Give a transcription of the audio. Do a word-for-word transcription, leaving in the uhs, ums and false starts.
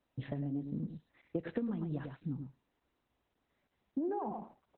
feminismus. Jak to mají jasno? No,